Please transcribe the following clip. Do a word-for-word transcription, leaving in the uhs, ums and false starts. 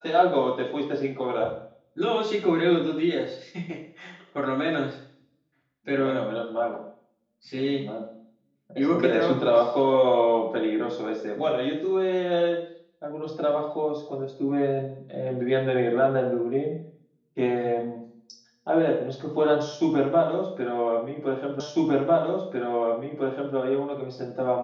algo o te fuiste sin cobrar? No, sí cobré los dos días, por lo menos, Bueno, pero menos mal, menos sí. mal. ¿Y Es, vos qué hombre, es un trabajos? trabajo peligroso ese. Bueno, yo tuve eh, algunos trabajos cuando estuve en- en- viviendo en Irlanda, en Dublín, que, mm, a ver, no es que fueran súper malos, pero a mí, por ejemplo, súper malos, pero a mí, por ejemplo, había uno que me sentaba